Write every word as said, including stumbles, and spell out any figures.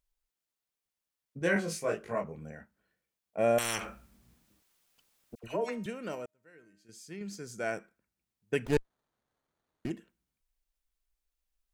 There's a slight problem there. Uh, what we do know, at the very least, it seems is that the good